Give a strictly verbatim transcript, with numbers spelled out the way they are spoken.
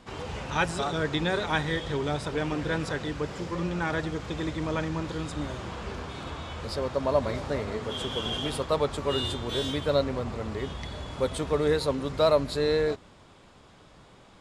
आज डिनर आहे ठेवला सगळ्या मंत्र्यांसाठी, बच्चू कडूंनी नाराजी व्यक्त केली की मला निमंत्रणच मिळालं. तसं आता मला माहीत नाही आहे बच्चू कडू, मी स्वतः बच्चू कडूंशी बोलेन, मी त्यांना निमंत्रण देईन. बच्चू कडू हे समजूतदार आमचे